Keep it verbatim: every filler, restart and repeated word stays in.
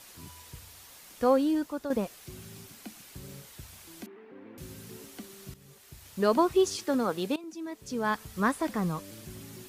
ということで、ロボフィッシュとのリベンジマッチはまさかの